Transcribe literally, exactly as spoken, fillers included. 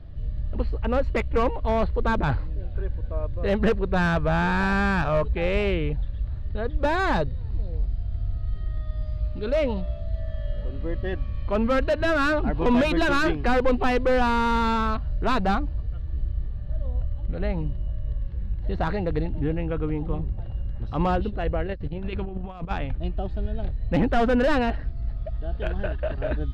Tapos ano, Spectrum o Sputaba? Siyempre Futaba. Siyempre Futaba. Okay. Not bad. Galing. Converted. Converted lang ha. Homemade lang ha. Carbon fiber uh, rod ha. Galing. Kasi sa akin gagawin, yun yung gagawin ko. Ang mahal doon tie barless, hindi ka bumaba eh. nine thousand na lang. nine thousand na lang ha. Dati mahal.